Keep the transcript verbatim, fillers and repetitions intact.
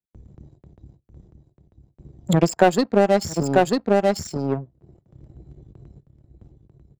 Расскажи про Россию. Расскажи про Россию.